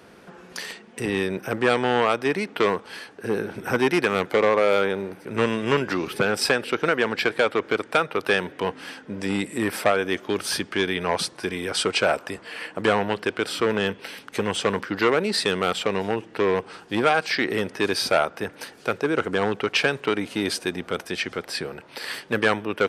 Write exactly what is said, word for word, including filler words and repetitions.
E abbiamo aderito, eh, aderire è una parola non, non giusta, nel senso che noi abbiamo cercato per tanto tempo di fare dei corsi per i nostri associati. Abbiamo molte persone che non sono più giovanissime, ma sono molto vivaci e interessate, tant'è vero che abbiamo avuto cento richieste di partecipazione. Ne abbiamo potuto